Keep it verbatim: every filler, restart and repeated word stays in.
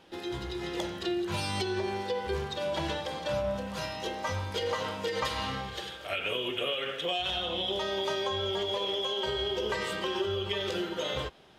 Hello, dark clouds will gather round.